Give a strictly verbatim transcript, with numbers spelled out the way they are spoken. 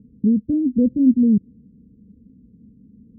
We think differently.